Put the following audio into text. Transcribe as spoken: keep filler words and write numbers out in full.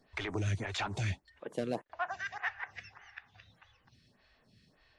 के लिए बुलाया गया जानता है? चल